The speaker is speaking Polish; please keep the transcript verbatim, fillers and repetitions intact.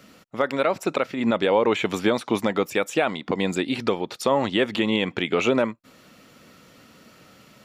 Wagnerowcy trafili na Białoruś w związku z negocjacjami pomiędzy ich dowódcą Jewgenijem Prigorzynem